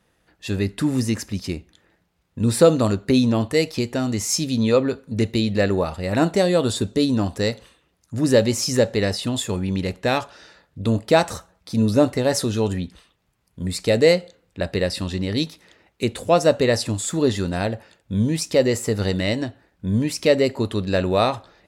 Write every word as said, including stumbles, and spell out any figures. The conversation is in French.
Je vais tout vous expliquer. Nous sommes dans le pays nantais qui est un des six vignobles des Pays de la Loire. Et à l'intérieur de ce pays nantais, vous avez six appellations sur huit mille hectares, dont quatre qui nous intéressent aujourd'hui. Muscadet, l'appellation générique, et trois appellations sous-régionales, Muscadet-Sèvres-et-Maine, Muscadet-Coteaux de la Loire